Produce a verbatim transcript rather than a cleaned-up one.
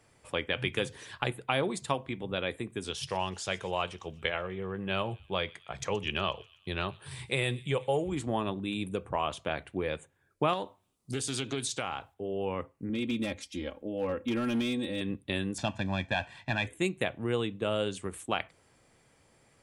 like that, because I I always tell people that I think there's a strong psychological barrier in no. Like, I told you no, you know? And you always want to leave the prospect with, well, this is a good start, or maybe next year, or you know what I mean? And, and something like that. And I think that really does reflect